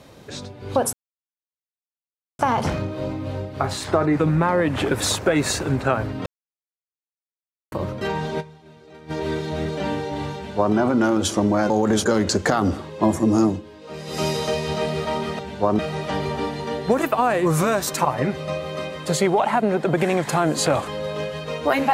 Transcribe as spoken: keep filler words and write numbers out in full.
What's that? I study the marriage of space and time. One never knows from where or what is going to come, or from whom. One. What if I reverse time to see what happened at the beginning of time itself? What impact